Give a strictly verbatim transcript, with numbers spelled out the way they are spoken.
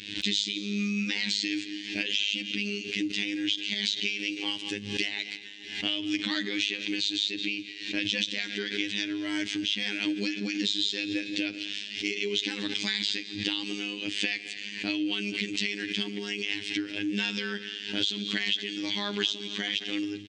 to see massive uh, shipping containers cascading off the deck of the cargo ship Mississippi uh, just after it had arrived from China. Witnesses said that uh, it, it was kind of a classic domino effect, uh, one container tumbling after another. Uh, some crashed into the harbor, some crashed onto the